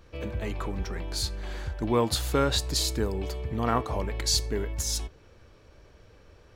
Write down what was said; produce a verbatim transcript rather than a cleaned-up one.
and Acorn Drinks, the world's first distilled non-alcoholic spirits.